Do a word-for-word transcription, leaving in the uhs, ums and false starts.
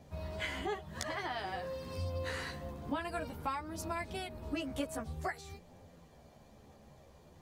Want to go to the farmer's market? We can get some fresh